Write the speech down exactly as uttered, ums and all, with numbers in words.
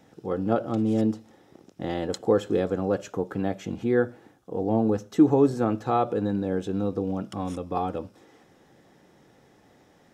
or nut on the end. And of course we have an electrical connection here, along with two hoses on top, and then there's another one on the bottom.